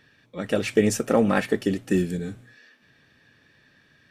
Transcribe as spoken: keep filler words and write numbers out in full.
aquela experiência traumática que ele teve, né?